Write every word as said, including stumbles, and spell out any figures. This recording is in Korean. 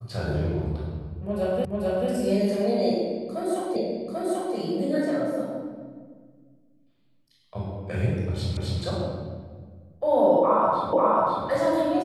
잘 읽은 것 같아. 맞아. 그, 맞아. 그래서 얘는 작년에 컨스트럭트, 컨스트럭트 이 등 하지 않았어? 아, 에? 아, 진, 아 진짜? 어, 아, 진, 아, 진, 아니, 자, 작년